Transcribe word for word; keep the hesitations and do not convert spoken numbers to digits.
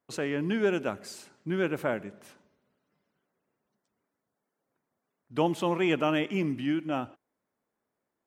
och säger nu är det dags, nu är det färdigt. De som redan är inbjudna